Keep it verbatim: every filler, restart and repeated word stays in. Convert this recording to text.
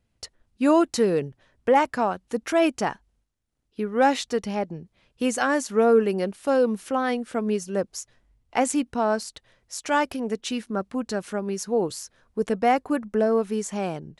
Your turn, Blackheart the traitor. He rushed at Hadden, his eyes rolling and foam flying from his lips, as he passed, striking the chief Maputa from his horse with a backward blow of his hand.